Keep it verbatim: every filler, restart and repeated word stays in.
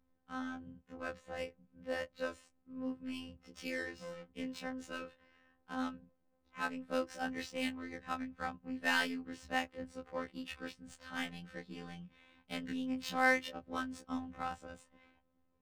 on the website that just moved me to tears in terms of um, having folks understand where you're coming from. We value, respect, and support each person's timing for healing and being in charge of one's own process.